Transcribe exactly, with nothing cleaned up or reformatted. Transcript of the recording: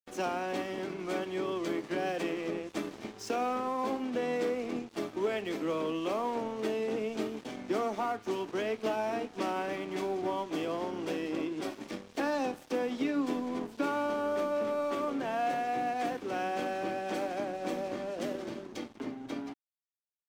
Time when you'll regret it. Someday when you grow lonely, your heart will break like mine. You want me only after you've gone at last.